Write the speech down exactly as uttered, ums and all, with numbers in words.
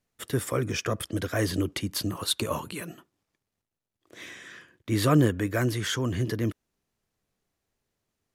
vollgestopft mit Reisenotizen aus Georgien. Die Sonne begann sich schon hinter dem